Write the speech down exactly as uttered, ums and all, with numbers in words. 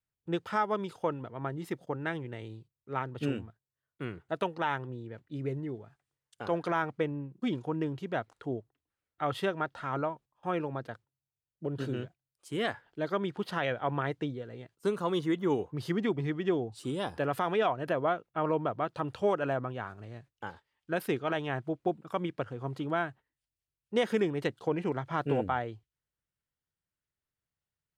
นึกภาพว่ามีคนแบบประมาณยี่สิบคนนั่งอยู่ในลานประชุมอ่ะแล้วตรงกลางมีแบบอีเวนต์อยู่อ่ะตรงกลางเป็นผู้หญิงคนนึงที่แบบถูกเอาเชือกมัดเท้าแล้วห้อยลงมาจากบนคือเชี่ยแล้วก็มีผู้ชายเอาไม้ตีอะไรเงี้ยซึ่งเขามีชีวิตอยู่มีชีวิตอยู่มีชีวิตอยู่เชี่ยแต่เราฟังไม่ออกนะแต่ว่าอารมณ์แบบว่าทำโทษอะไรบางอย่างอะไรเงี้ยอ่ะแล้วสื่อก็รายงานปุ๊บปุ๊บแล้วก็มีเปิดเผยความจริงว่าเนี่ยคือหนึ่งในเจ็ดคนที่ถูกลักพาตัวไป